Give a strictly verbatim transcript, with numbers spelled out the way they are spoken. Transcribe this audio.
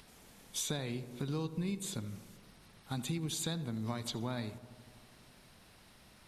Say, the Lord needs them, and he will send them right away.